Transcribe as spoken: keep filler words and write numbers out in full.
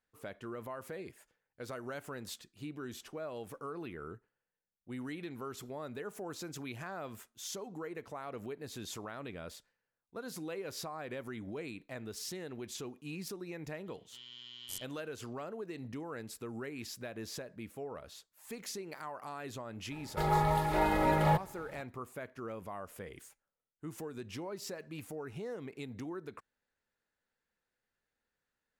perfecter of our faith. As I referenced Hebrews twelve earlier, we read in verse one, therefore, since we have so great a cloud of witnesses surrounding us, let us lay aside every weight and the sin which so easily entangles, and let us run with endurance the race that is set before us, fixing our eyes on Jesus, the author and perfecter of our faith, who for the joy set before him endured the